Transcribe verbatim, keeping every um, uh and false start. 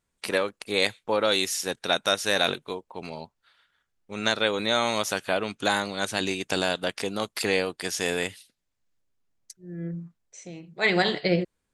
Creo que es por hoy. Si se trata de hacer algo como una reunión o sacar un plan, una salida, la verdad que no creo que se dé. Mm, sí. Bueno, igual.